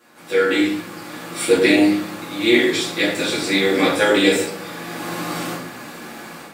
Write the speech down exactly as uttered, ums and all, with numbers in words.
thirty flipping years. Yep, this is the year of my thirtieth.